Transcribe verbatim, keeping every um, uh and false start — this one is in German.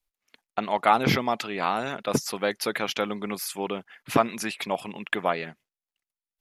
An organischem Material, das zur Werkzeugherstellung genutzt wurde, fanden sich Knochen und Geweihe.